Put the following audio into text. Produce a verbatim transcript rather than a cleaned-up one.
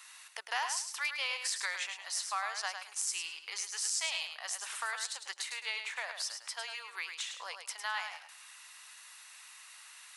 The best three-day excursion, as far as I can see, is the same as the first of the two-day trips until you reach Lake Tenaya.